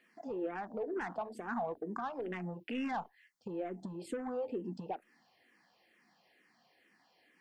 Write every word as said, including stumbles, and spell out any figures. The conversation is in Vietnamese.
Thì đúng là trong xã hội cũng có người này người kia. Thì chị xui thì chị gặp